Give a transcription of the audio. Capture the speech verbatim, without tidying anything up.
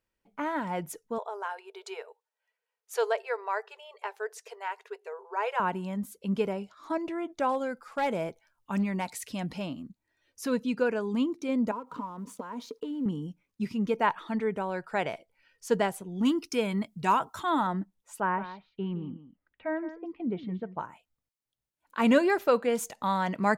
Ads will allow you to do. So let your marketing efforts connect with the right audience and get a one hundred dollars credit on your next campaign. So if you go to linkedin.com slash Amy, you can get that one hundred dollars credit. So that's linkedin.com slash Amy. Terms and conditions apply. I know you're focused on marketing